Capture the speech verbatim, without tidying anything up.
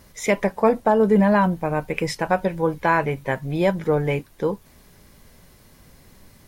Si attaccò al palo di una lampada perché stava per voltare da via Broletto.